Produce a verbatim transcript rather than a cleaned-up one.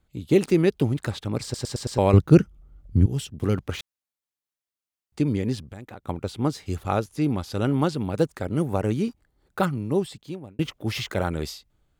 ییٚلہ تہ مےٚ تُہنٛدۍ کسٹمر سروسس کال کٔر، مےٚ اوس بلڈ پریشر تہ میٲنس بینک اکاونٹس منٛز حفاظتی مسلن منٛز مدد کرنہٕ ورٲے کانٛہہ نوٚو سکیم وننٕچ کوشش کران ٲسۍ۔